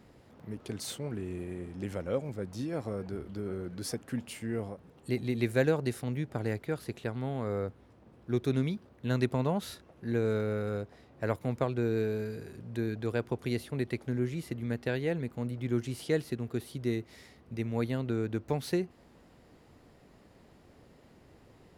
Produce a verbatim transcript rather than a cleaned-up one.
Mais quelles sont les les valeurs, on va dire, de de de cette culture? Les les les valeurs défendues par les hackers, c'est clairement, heu, l'autonomie, l'indépendance, le alors quand on parle de de de réappropriation des technologies, c'est du matériel, mais quand on dit du logiciel, c'est donc aussi des des moyens de de penser.